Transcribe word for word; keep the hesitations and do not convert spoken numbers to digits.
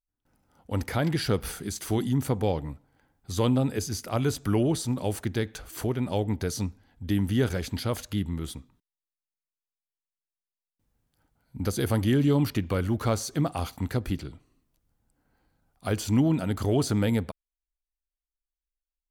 Und kein Geschöpf ist vor ihm verborgen, sondern es ist alles bloß und aufgedeckt vor den Augen dessen, dem wir Rechenschaft geben müssen. Das Evangelium steht bei Lukas im achten Kapitel. Als nun eine große Menge